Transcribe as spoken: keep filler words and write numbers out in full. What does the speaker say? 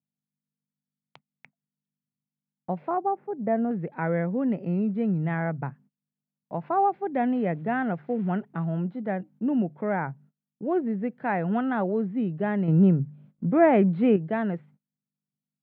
Ɔfaabɔfo da no dze awerɛhow na enyigye nyinara ba. Ɔfaabɔfo da no yɛ Ghanafo hɔn ahomgyeeda no mu kor a wodzi dzi kae hɔn a wodzii Ghana enyim ber a egyee Ghana